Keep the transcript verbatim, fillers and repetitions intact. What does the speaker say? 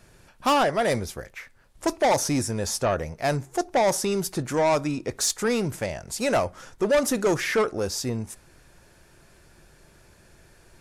Hi, my name is Rich. Football season is starting, and football seems to draw the extreme fans. You know, the ones who go shirtless in